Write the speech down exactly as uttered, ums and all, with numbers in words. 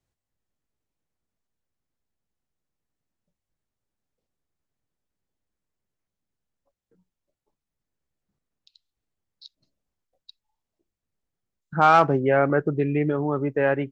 हाँ भैया, मैं तो दिल्ली में हूँ, अभी तैयारी